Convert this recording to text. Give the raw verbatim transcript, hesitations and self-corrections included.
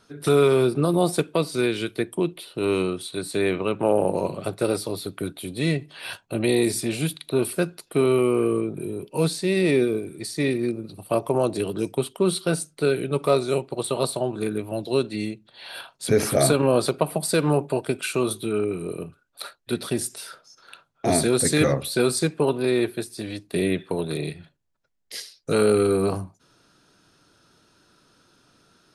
Euh, non, non, c'est pas, c'est, je t'écoute. Euh, c'est, c'est vraiment intéressant ce que tu dis, mais c'est juste le fait que euh, aussi, euh, ici, enfin, comment dire, le couscous reste une occasion pour se rassembler les vendredis. C'est C'est pas ça. forcément, c'est pas forcément pour quelque chose de de triste. C'est Ah, aussi, d'accord. c'est aussi pour des festivités, pour des. Euh,